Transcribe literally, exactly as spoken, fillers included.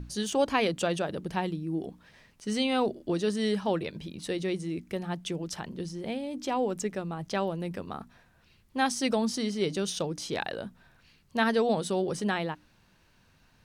只是说他也拽拽的不太理我，只是因为我就是厚脸皮，所以就一直跟他纠缠，就是哎、欸、教我这个嘛，教我那个嘛。那试工试一试也就熟起来了。那他就问我说我是哪里来，